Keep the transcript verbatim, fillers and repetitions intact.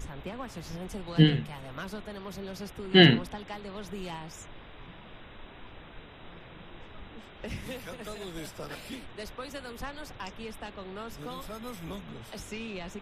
Santiago, a Xosé Sánchez Bodet, mm. que además lo tenemos en los estudios. Mm. ¿Cómo está, alcalde? Buenos días. Encantado de estar aquí. Despois de dous anos, aquí está connosco. De dous anos longos. Sí, así